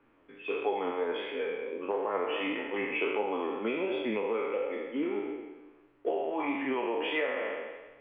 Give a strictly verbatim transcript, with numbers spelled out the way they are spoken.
επόμενες εβδομάδες ή τους επόμενους μήνες, την Οδό Επταπηργίου, όπου η φιλοδοξία